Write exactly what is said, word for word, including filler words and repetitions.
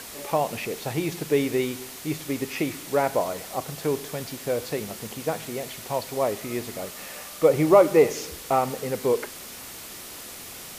partnership. So he used to be the he used to be the chief rabbi up until twenty thirteen. I think he's actually actually passed away a few years ago. But he wrote this um, in a book.